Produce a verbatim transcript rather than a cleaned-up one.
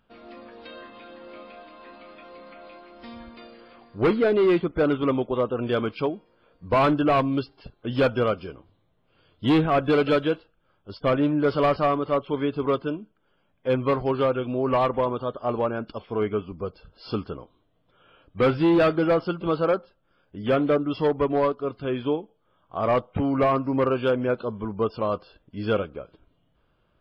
ወያኔ የኢትዮጵያን ህዝብ ለመቆጣጠር እንዲያመቸው በአንድ ለአምስት እያደራጀ ነው። ይህ አደረጃጀት ስታሊን ለ30 ዓመታት ሶቪየት ህብረትን ኤንቨር ሆጃ ደግሞ ለ40 ዓመታት አልባንያን ጠፍረው የገዙበት ስልት ነው። በዚህ ያገዛዝ ስልት መሰረት እያንዳንዱ ሰው በመዋቅር ተይዞ አራቱ ለአንዱ መረጃ የሚያቀብሉበት ስርዓት ይዘረጋል።